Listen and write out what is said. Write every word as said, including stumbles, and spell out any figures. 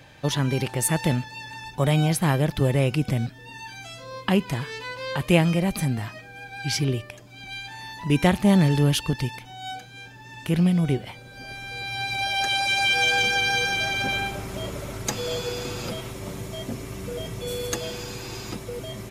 Gauz handirik ezaten, orain ez da agertu ere egiten. Aita, atean geratzen da, isilik. Bitartean heldu eskutik. Kirmen Uribe.